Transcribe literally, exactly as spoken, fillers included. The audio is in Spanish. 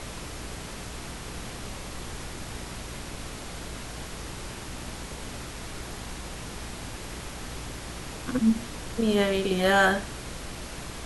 Mi debilidad.